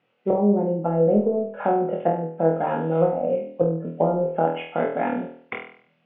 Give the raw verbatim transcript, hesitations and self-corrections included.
long-running bilingual current affairs program Marae was one such program.